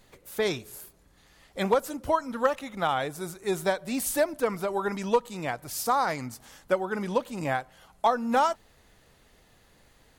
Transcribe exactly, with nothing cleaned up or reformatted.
faith. And what's important to recognize is, is that these symptoms that we're going to be looking at, the signs that we're going to be looking at, are not